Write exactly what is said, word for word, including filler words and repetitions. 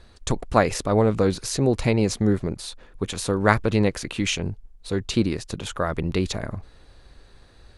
took place by one of those simultaneous movements which are so rapid in execution, so tedious to describe in detail.